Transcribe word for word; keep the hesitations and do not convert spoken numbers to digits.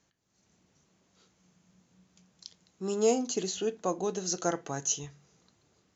меня интересует погода в закарпатье